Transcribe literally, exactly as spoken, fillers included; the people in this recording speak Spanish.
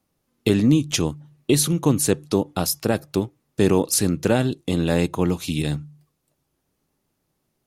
El nicho es un concepto abstracto pero central en la ecología.